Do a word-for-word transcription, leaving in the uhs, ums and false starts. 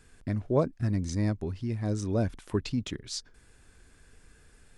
And what an example he has left for teachers.